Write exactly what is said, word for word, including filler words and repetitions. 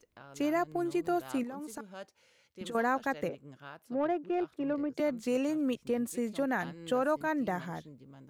ᱪᱮᱨᱟᱯᱩᱧᱡᱤ ᱫᱚ ᱥᱤᱞᱚᱝ ᱥᱟᱣ ᱡᱚᱲᱟᱣ ᱠᱟᱛᱮ ᱢᱚᱬᱮ ᱜᱮᱞ ᱠᱤᱞᱳᱢᱤᱴᱟᱨ ᱡᱮᱞᱮᱧ ᱢᱤᱫᱴᱮᱱ ᱥᱤᱨᱡᱚᱱᱟᱱ ᱪᱚᱨᱚᱠᱟᱱ ᱰᱟᱦᱟᱨ ᱾